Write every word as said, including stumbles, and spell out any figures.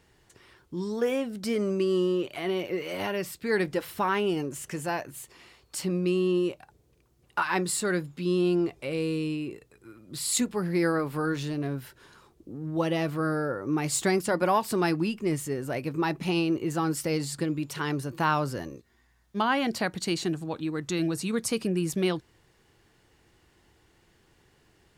lived in me, and it, it had a spirit of defiance, because that's, to me, I'm sort of being a superhero version of whatever my strengths are, but also my weaknesses. Like, if my pain is on stage, it's going to be times a thousand. My interpretation of what you were doing was you were taking these male